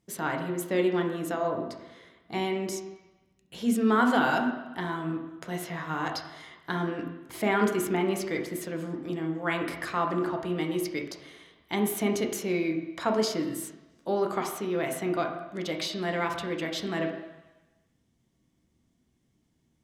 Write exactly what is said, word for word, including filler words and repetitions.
He was thirty-one years old, and his mother, um, bless her heart, um, found this manuscript, this sort of, you know, rank carbon copy manuscript, and sent it to publishers all across the U S and got rejection letter after rejection letter.